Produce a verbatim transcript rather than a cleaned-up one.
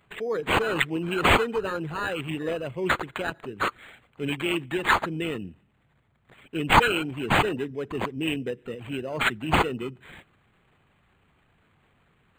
four, it says, when he ascended on high, he led a host of captives, and he gave gifts to men. In saying he ascended, what does it mean but that he had also descended?